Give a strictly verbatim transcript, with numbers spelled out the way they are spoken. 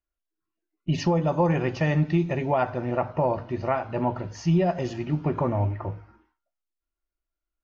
I suoi lavori recenti riguardano i rapporti tra democrazia e sviluppo economico.